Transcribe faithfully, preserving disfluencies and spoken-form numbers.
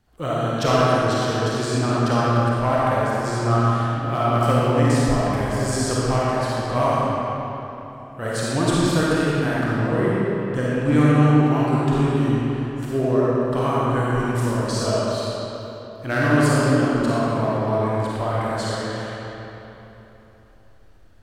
uh, Jonathan's Church. This is not Jonathan's podcast. This is not uh, fellow Lake's podcast. This is a podcast for God. Right? So once we start taking that glory, then we are no longer doing it for God, we're doing it for ourselves. And I know it's something that we talk about a lot in this podcast, right?